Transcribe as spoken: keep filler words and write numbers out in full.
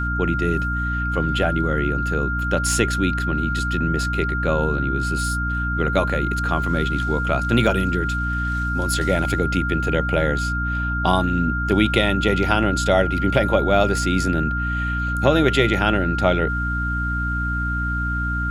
what he did from January until that six weeks when he just didn't miss a kick, a goal, and he was just, we were like, okay, it's confirmation he's world class. Then he got injured. Munster again have to go deep into their players. On the weekend, J J Hanrahan started. He's been playing quite well this season, and the whole thing with J J Hanrahan, Tyler,